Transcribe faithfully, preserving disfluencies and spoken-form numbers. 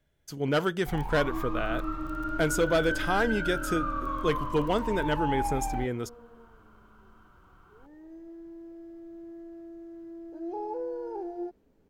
So we'll never give him credit for that. And so by the time you get to, like, the one thing that never made sense to me in this